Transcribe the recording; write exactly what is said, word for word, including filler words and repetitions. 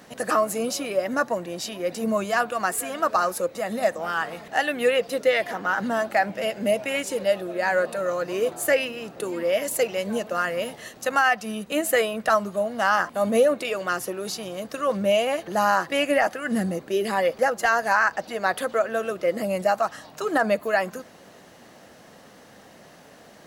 The council she, Mapontin she, Timo Yauto, my same about so pian leather. Alumuri Tete Kama, man can maybe in a Luyaro Toroli, say Ture, say Lenitare, Chamadi, insane town to Gonga, no mail to your solution, through me, la, bigger through Name Pit Harry, Yautaga, a Pima Topro Lolo, and Hanging Zapa, two Namekuran.